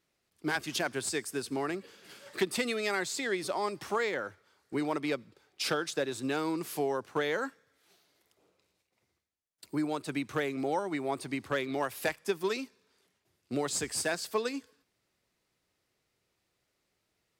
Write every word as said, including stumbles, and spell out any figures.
Matthew chapter six this morning. Continuing in our series on prayer. We want to be a church that is known for prayer. We want to be praying more. We want to be praying more effectively, more successfully.